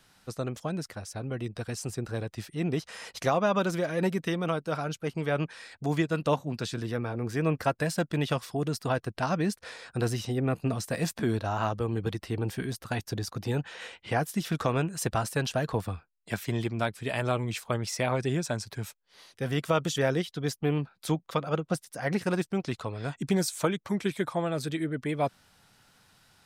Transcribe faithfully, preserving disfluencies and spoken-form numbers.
aus deinem Freundeskreis sein, weil die Interessen sind relativ ähnlich. Ich glaube aber, dass wir einige Themen heute auch ansprechen werden, wo wir dann doch unterschiedlicher Meinung sind. Und gerade deshalb bin ich auch froh, dass du heute da bist und dass ich jemanden aus der FPÖ da habe, um über die Themen für Österreich zu diskutieren. Herzlich willkommen, Sebastian Schweighofer. Ja, vielen lieben Dank für die Einladung. Ich freue mich sehr, heute hier sein zu dürfen. Der Weg war beschwerlich. Du bist mit dem Zug gefahren, aber du bist jetzt eigentlich relativ pünktlich gekommen, ne? Ich bin jetzt völlig pünktlich gekommen. Also die ÖBB war